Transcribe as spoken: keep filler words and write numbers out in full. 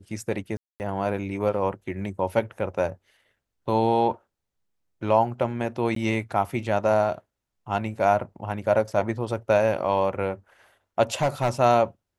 किस तरीके से हमारे लीवर और किडनी को अफेक्ट करता है, तो लॉन्ग टर्म में तो ये काफ़ी ज़्यादा हानिकार हानिकारक साबित हो सकता है और अच्छा खासा